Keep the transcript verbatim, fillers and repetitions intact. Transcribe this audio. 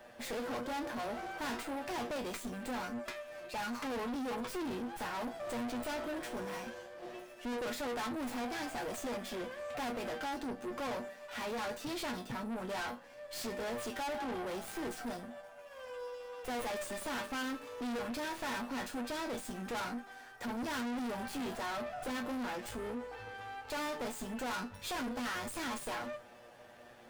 蛇口端头画出盖被的形状，然后利用锯凿将之加工出来。如果受到木材大小的限制，盖被的高度不够，还要贴上一条木料，使得其高度为四寸。再在其下方利用渣饭画出渣的形状，同样利用锯凿加工而出。渣的形状上大下小，